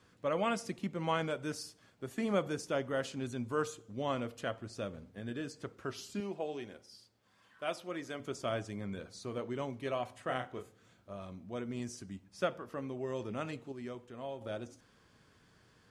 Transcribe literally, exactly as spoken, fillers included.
But I want us to keep in mind that this the theme of this digression is in verse one of chapter seven, and it is to pursue holiness. That's what he's emphasizing in this, so that we don't get off track with um, what it means to be separate from the world and unequally yoked and all of that. It's